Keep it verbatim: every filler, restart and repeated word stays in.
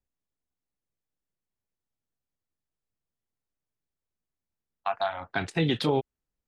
맞아요. 약간 책이 좀